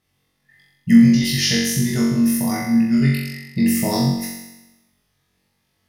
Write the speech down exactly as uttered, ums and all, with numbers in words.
Jugendliche schätzen wiederum vor allem Lyrik in Form